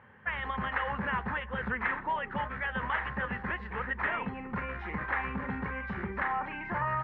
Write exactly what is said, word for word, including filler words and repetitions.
I'm on my nose now, quick, let's review. Call it Kobe, grab the mic and tell these bitches what to do. Banging bitches, banging bitches, all these hoes.